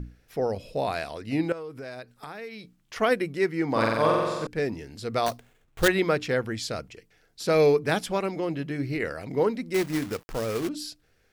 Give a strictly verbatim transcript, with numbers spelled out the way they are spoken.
for a while, you know that I try to give you my honest opinions about pretty much every subject. So that's what I'm going to do here. I'm going to give you the pros